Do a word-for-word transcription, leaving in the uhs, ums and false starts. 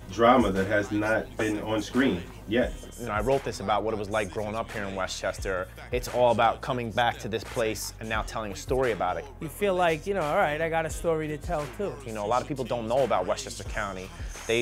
drama that has not been on screen yet. You know, I wrote this about what it was like growing up here in Westchester. It's all about coming back to this place and now telling a story about it. You feel like, you know, all right, I got a story to tell too. You know, a lot of people don't know about Westchester County. They